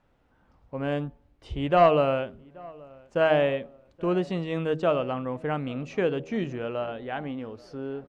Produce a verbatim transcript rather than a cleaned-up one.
我们提到了在多德信经的教导当中非常明确地拒绝了亚米纽斯